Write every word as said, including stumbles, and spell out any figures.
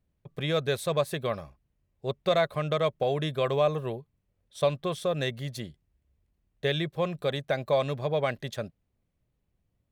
ପ୍ରିୟ ଦେଶବାସୀଗଣ, ଉତ୍ତରାଖଣ୍ଡର ପୌଡ଼ି ଗଡ଼ୱାଲରୁ ସନ୍ତୋଷ ନେଗୀଜୀ ଟେଲିଫୋନ୍ କରି ତାଙ୍କ ଅନୁଭବ ବାଣ୍ଟିଛନ୍ତି ।